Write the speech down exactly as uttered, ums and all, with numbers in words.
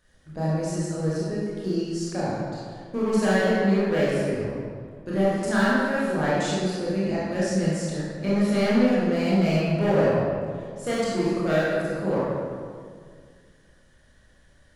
by Missus Elizabeth Key Scott, who resided near Rayfield, but at the time of her flight she was living at Westminster in the family of a man named Boyle, said to be the clerk of the court.